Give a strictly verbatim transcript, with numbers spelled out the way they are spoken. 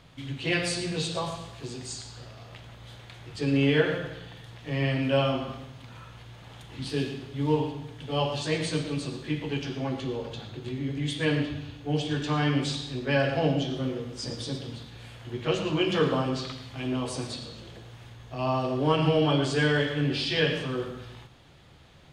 You can't see this stuff because it's, uh, it's in the air. And um, he said, you will develop the same symptoms of the people that you're going to all the time. If you, if you spend most of your time in, in bad homes, you're going to get the same symptoms. And because of the wind turbines, I'm now sensitive. Uh, the one home I was there in the shed for